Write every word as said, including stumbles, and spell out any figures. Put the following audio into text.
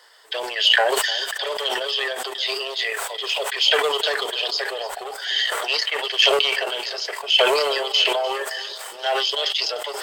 do mieszkań. Problem leży jakby gdzie indziej. Otóż od pierwszego lutego bieżącego roku miejskie wodociągi i kanalizacja Koszalin nie otrzymały należności za to